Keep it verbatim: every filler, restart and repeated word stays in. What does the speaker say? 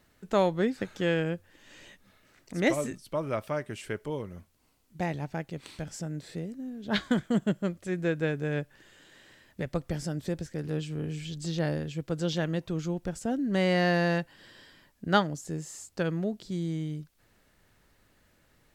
tombé, fait que... Tu, mais parles, tu parles de l'affaire que je fais pas, là. Ben, l'affaire que personne fait, là, genre, tu sais, de, de, de... Ben, pas que personne fait, parce que là, je, je dis, je, je vais pas dire jamais, toujours personne, mais euh, non, c'est, c'est un mot qui...